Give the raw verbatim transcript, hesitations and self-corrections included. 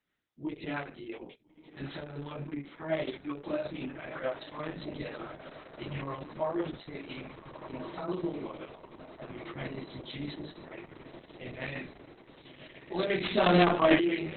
we have you. And so, Lord, we pray your blessing over our time together in your authoritative, infallible word. And we pray this in Jesus' name. Amen. Well, let me start out by giving